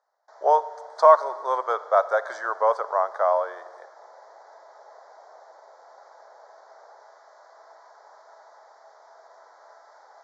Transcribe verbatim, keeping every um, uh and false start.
Well, talk a little bit about that, because you were both at Roncalli.